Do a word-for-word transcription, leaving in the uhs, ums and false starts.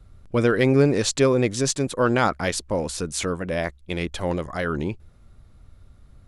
"Whether England is still in existence or not, I suppose," said Servadac in a tone of irony.